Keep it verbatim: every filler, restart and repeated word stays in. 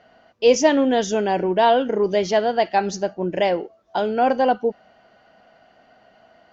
És en una zona rural rodejada de camps de conreu, al nord de la població.